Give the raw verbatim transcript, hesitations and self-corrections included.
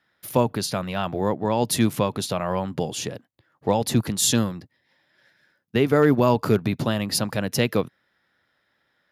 focused on the Iowa. We're, we're all too focused on our own bullshit. We're all too consumed. They very well could be planning some kind of takeover.